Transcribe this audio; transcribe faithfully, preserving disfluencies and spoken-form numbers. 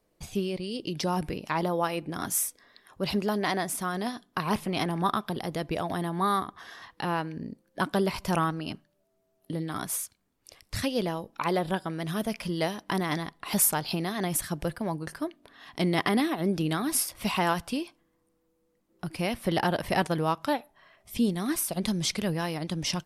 تأثيري إيجابي على وايد ناس، والحمد لله أن أنا إنسانة أعرف أني أنا ما أقل أدبي أو أنا ما أقل احترامي للناس. تخيلوا على الرغم من هذا كله أنا أنا حصة الحين أنا يسخبركم وأقولكم أن أنا عندي ناس في حياتي أوكي في الأرض في أرض الواقع، في ناس عندهم مشكلة وياي، عندهم مشاكل